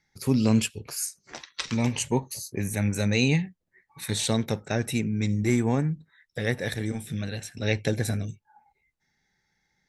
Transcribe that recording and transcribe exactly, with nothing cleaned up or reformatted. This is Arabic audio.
بتقول لانش بوكس. لانش بوكس الزمزمية في الشنطة بتاعتي من دي واحد لغاية آخر يوم في المدرسة، لغاية تالتة ثانوي.